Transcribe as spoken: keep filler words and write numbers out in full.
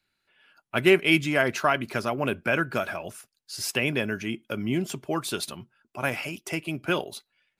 I gave A G I a try because I wanted better gut health, sustained energy, immune support system, but I hate taking pills.